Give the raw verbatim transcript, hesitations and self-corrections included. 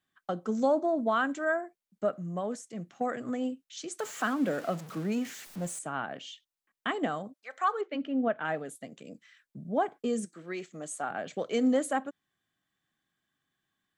A global wanderer, but most importantly, she's the founder of Grief Massage. I know, you're probably thinking what I was thinking. What is Grief Massage? Well, in this episode,